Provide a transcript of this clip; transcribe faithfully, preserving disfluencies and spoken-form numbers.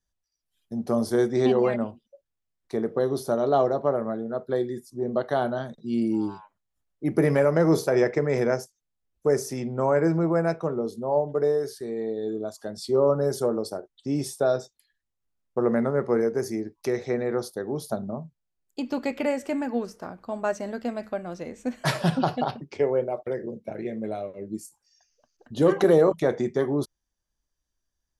Entonces dije yo, Genial. bueno, ¿qué le puede gustar a Laura para armarle una playlist bien bacana? Y, y primero me gustaría que me dijeras, pues si no eres muy buena con los nombres eh, de las canciones o los artistas, por lo menos me podrías decir qué géneros te gustan, ¿no? ¿Y tú qué crees que me gusta con base en lo que me conoces? Qué buena pregunta, bien me la volviste. Yo creo que a ti te gusta